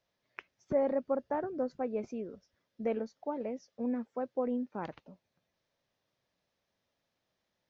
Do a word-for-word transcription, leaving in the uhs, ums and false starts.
Se reportaron dos fallecidos, de los cuales una fue por infarto.